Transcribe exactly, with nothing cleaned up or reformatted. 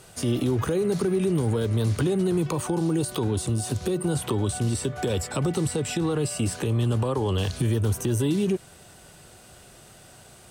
и Украина провели новый обмен пленными по формуле сто восемьдесят пять на сто восемьдесят пять. Об этом сообщила российская Минобороны. В ведомстве заявили,